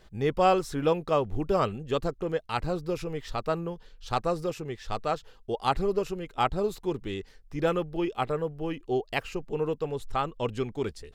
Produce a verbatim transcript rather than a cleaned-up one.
নেপাল, শ্রীলঙ্কা ও ভুটান যথাক্রমে আঠাশ দশমিক সাতান্ন, সাতাশ দশমিক সাতাশ ও আঠারো দশমিক আঠারো স্কোর পেয়ে তিরানব্বই, আটানব্বই ও একশো পনেরো তম স্থান অর্জন করেছে